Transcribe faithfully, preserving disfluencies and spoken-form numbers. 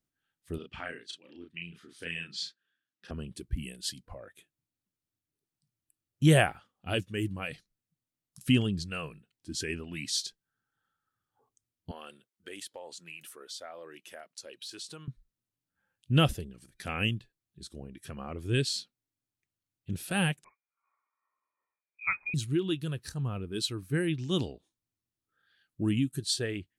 for the Pirates? What will it mean for fans coming to P N C Park? Yeah, I've made my feelings known, to say the least, on baseball's need for a salary cap type system. Nothing of the kind is going to come out of this. In fact, is really going to come out of this, or very little, where you could say